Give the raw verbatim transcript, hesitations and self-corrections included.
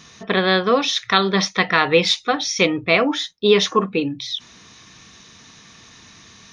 De predadors cal destacar vespes, centpeus i escorpins.